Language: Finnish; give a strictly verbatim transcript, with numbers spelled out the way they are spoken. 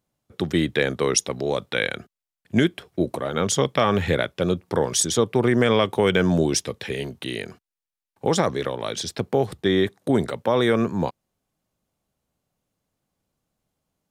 viiteentoista vuoteen. Nyt Ukrainan sota on herättänyt pronssisoturimelakoiden muistot henkiin. Osa virolaisista pohtii, kuinka paljon maa